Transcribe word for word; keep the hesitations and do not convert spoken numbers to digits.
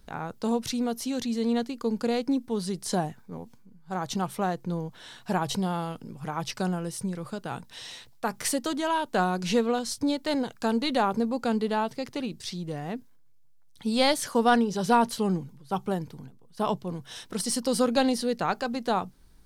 A toho přijímacího řízení na ty konkrétní pozice, no, hráč na flétnu, hráč na, hráčka na lesní roh a tak, tak se to dělá tak, že vlastně ten kandidát nebo kandidátka, který přijde, je schovaný za záclonu, nebo za plentu, nebo za oponu. Prostě se to zorganizuje tak, aby ta